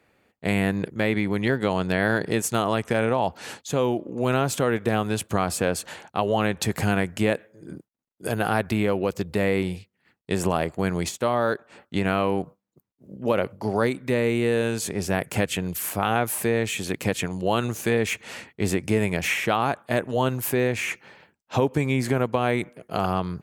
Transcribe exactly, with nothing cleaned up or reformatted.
And maybe when you're going there, it's not like that at all. So when I started down this process, I wanted to kind of get an idea what the day is like when we start, you know, what a great day is. Is that catching five fish? Is it catching one fish? Is it getting a shot at one fish, hoping he's going to bite? Um,